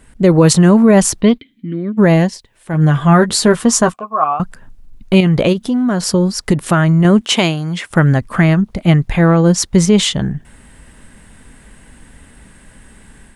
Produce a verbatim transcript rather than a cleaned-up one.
There was no respite nor rest from the hard surface of the rock, and aching muscles could find no change from the cramped and perilous position.